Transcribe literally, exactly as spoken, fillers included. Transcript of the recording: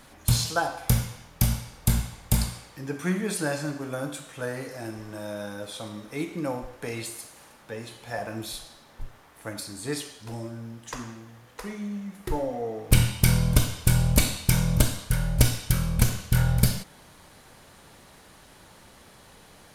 slap. In the previous lesson we learned to play an, uh, some eight note based bass patterns. For instance, this one, two, three, four.